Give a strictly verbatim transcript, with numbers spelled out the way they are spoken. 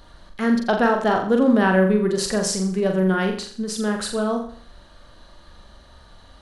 And about that little matter we were discussing the other night, Miss Maxwell?